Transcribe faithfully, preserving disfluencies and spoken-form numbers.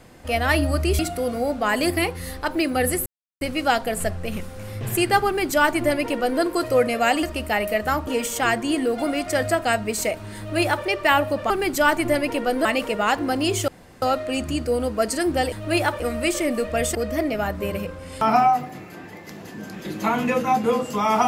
कहना युवती दोनों बालिग हैं, अपनी मर्जी से विवाह कर सकते हैं। सीतापुर में जाति धर्म के बंधन को तोड़ने वाली के कार्यकर्ताओं की शादी लोगों में चर्चा का विषय। वही अपने प्यार को पार में जाति धर्म के बंधन आने के बाद मनीष और प्रीति दोनों बजरंग दल वही अपने विश्व हिंदू परिषद को धन्यवाद दे रहे।